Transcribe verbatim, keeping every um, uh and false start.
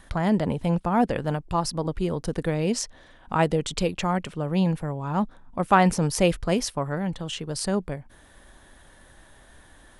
planned anything farther than a possible appeal to the Greys, either to take charge of Loreen for a while, or find some safe place for her until she was sober.